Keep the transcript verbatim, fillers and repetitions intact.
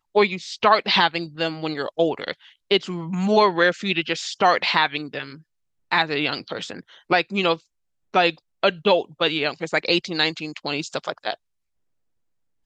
or you start having them when you're older. It's more rare for you to just start having them as a young person. Like, you know, like adult, but young person, like eighteen, nineteen, twenty, stuff like that.